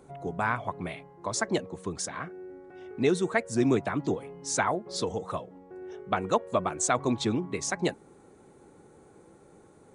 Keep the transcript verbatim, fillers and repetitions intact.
của ba hoặc mẹ có xác nhận của phường xã. Nếu du khách dưới mười tám tuổi, sáu sổ hộ khẩu, bản gốc và bản sao công chứng để xác nhận